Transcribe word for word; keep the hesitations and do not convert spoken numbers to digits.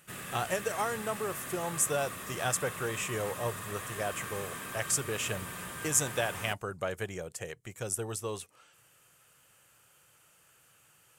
Uh, and there are a number of films that the aspect ratio of the theatrical exhibition isn't that hampered by videotape, because there was those